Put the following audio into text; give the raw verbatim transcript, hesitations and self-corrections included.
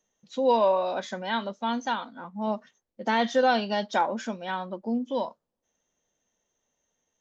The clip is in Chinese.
做什么样的方向，然后给大家知道应该找什么样的工作。